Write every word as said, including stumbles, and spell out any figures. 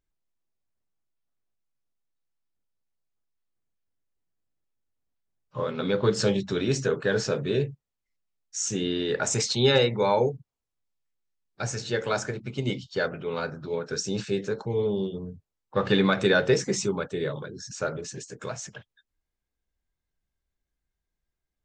Ó, na minha condição de turista, eu quero saber se a cestinha é igual a cestinha clássica de piquenique, que abre de um lado e do outro, assim, feita com, com aquele material. Até esqueci o material, mas você sabe a cesta clássica.